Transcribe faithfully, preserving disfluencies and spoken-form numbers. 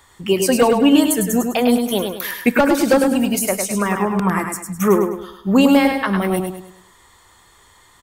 Get so you're willing to do anything because if she doesn't give you this sex, you might run mad, bro. Women are manipulative.